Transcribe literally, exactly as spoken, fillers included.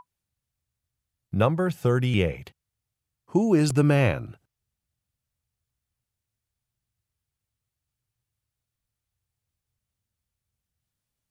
Number thirty-eight. Who is the man?